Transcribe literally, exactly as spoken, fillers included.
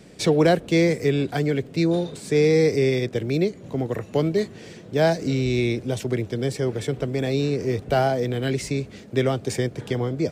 Asegurar que el año lectivo se eh, termine como corresponde, ya, y la Superintendencia de Educación también ahí está en análisis de los antecedentes que hemos enviado.